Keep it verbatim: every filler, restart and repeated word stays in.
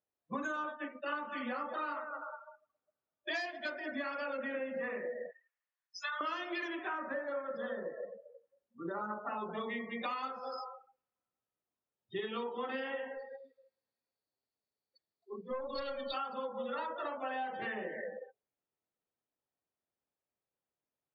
ગુજરાતની ક્રાંતિ યાત્રા તેજ ગતિથી આગળ વધી રહી છે, સર્વાંગીણ વિકાસ થઈ રહ્યો છે। ગુજરાતના ઔદ્યોગિક વિકાસ જે લોકોને ઉદ્યોગો વિકાસો ગુજરાત તરફ વળ્યા છે,